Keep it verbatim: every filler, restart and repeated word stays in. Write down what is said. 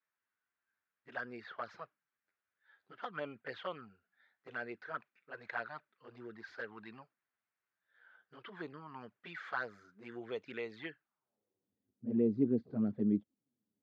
de l'année soixante. Nous ne sommes pas même personnes de l'année trente, l'année quarante, au niveau du cerveau de nous. Nous trouvons nous dans une phase d'ouvrir les yeux. Mais les yeux restent en la fermeture.